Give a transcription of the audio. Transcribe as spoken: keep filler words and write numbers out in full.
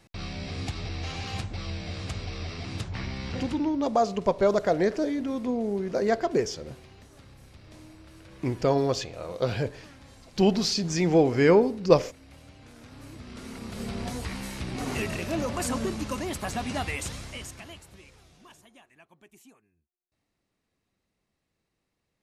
Tudo no, na base do papel, da caneta e, do, do, e, da, e a cabeça, né? Então, assim, tudo se desenvolveu da... El regalo más auténtico de estas navidades es Calextric, más allá de la competición.